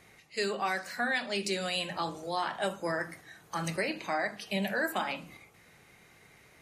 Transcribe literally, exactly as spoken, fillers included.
who are currently doing a lot of work on the Great Park in Irvine.